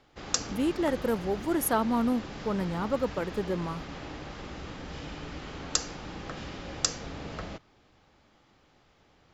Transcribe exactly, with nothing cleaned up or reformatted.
வீட்ல இருக்கிற ஒவ்வொரு சாமானும் உன்னை ஞாபகப்படுத்துதும்மா.